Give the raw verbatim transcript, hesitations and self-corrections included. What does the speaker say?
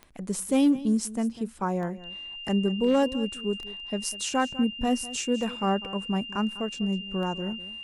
At the same instant he fired, and the bullet which would have struck me passed through the heart of my unfortunate brother,